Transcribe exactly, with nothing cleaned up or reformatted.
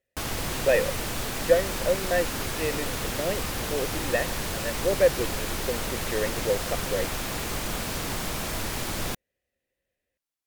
Later, Jones only managed to steer Lewis at night before he left, and then Rob Edwards was appointed during the World Cup race.